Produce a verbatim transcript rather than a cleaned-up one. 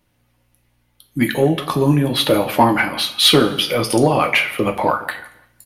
The old colonial-style farmhouse serves as the lodge for the park.